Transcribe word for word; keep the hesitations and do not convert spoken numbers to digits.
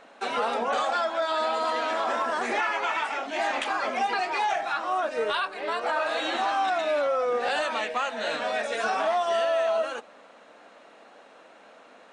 Eh, my partner.